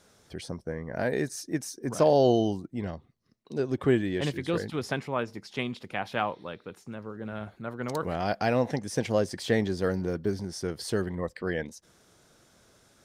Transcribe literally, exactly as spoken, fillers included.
or something. I, it's it's it's right. all, you know, the liquidity issues. And if it goes right? to a centralized exchange to cash out, like that's never gonna never gonna work. Well, I, I don't think the centralized exchanges are in the business of serving North Koreans.